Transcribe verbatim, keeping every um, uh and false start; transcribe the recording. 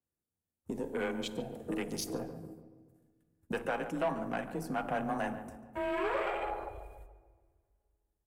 I det øverste registeret. Dette er et landemerke som er permanent.